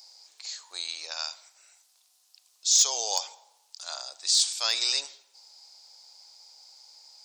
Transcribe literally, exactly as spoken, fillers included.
we uh, saw uh, this failing